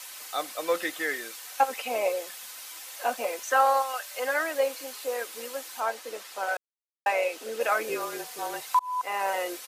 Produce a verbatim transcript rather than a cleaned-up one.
I'm I'm okay curious. Okay. Okay, so in our relationship, we was toxic as fuck. Like, we would argue over the smallest shit, and